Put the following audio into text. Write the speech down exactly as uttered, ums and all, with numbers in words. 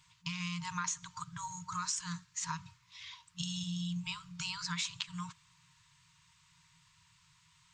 é, da massa do, do croissant, sabe? E, meu Deus, eu achei que eu não